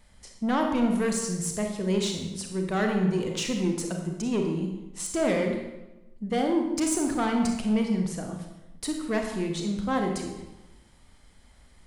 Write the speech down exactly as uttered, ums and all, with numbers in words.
not being versed in speculations regarding the attributes of the deity, stared, then, disinclined to commit himself, took refuge in platitude.